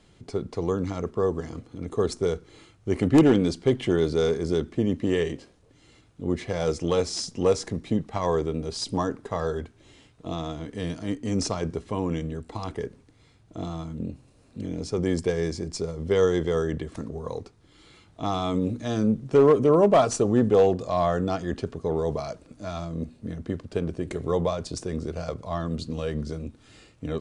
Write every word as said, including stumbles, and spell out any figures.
to, to learn how to program. And of course the, the computer in this picture is a, is a P D P eight, which has less, less compute power than the smart card uh, in, inside the phone in your pocket. Um, you know, so these days it's a very, very different world. Um, and the, the robots that we build are not your typical robot. Um, you know, people tend to think of robots as things that have arms and legs and, you know,